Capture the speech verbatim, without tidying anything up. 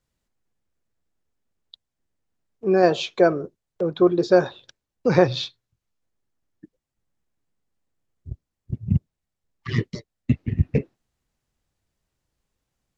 ماشي كمل. لو تقول لي سهل. ماشي.